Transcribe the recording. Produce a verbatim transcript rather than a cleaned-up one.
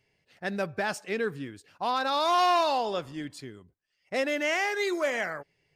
and the best interviews on all of YouTube and in anywhere